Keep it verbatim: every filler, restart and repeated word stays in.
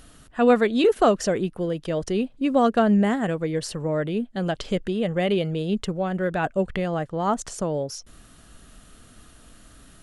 However, you folks are equally guilty. You've all gone mad over your sorority and left Hippie and Reddy and me to wander about Oakdale like lost souls.